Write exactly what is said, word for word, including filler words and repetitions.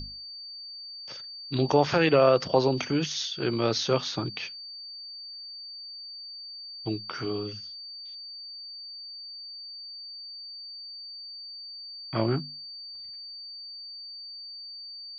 Mon grand frère, il a trois ans de plus et ma sœur cinq. Donc, euh, ah ouais?